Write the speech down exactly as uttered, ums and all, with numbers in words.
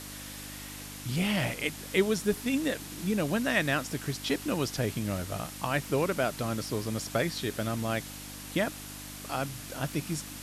Yeah, it it was the thing that, you know, when they announced that Chris Chibnall was taking over, I thought about Dinosaurs on a Spaceship, and I'm like, yep, I, I think he's